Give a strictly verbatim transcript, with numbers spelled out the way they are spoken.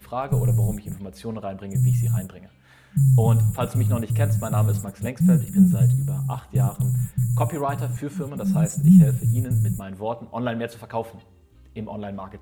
Frage oder warum ich Informationen reinbringe, wie ich sie reinbringe. Und falls du mich noch nicht kennst, mein Name ist Max Lengsfeld, ich bin seit über acht Jahren Copywriter für Firmen, das heißt, ich helfe ihnen mit meinen Worten online mehr zu verkaufen im Online-Marketing.